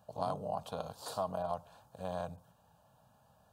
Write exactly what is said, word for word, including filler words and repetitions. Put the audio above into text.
I want to come out and